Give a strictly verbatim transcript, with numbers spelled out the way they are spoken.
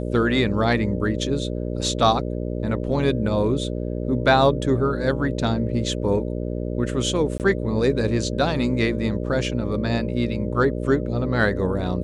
thirty in riding breeches, a stock, and a pointed nose, who bowed to her every time he spoke, which was so frequently that his dining gave the impression of a man eating grapefruit on a merry-go-round.